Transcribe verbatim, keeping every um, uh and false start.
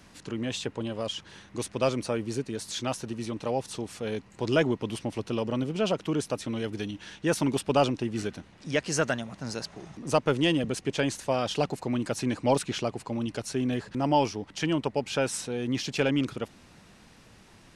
w Trójmieście, ponieważ gospodarzem całej wizyty jest trzynasty Dywizjon Trałowców, podległy pod ósmą Flotylę Obrony Wybrzeża, który stacjonuje w Gdyni. Jest on gospodarzem tej wizyty. Jakie zadania ma ten zespół? Zapewnienie bezpieczeństwa szlaków komunikacyjnych, morskich szlaków komunikacyjnych na morzu. Czynią to poprzez niszczyciele min, które